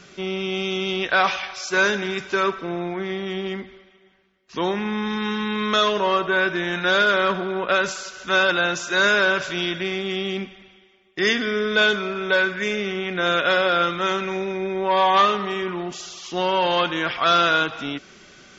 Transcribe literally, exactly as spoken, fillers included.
أحسن تقويم ثم رددناه أسفل سافلين إلا الذين آمنوا وعملوا الصالحات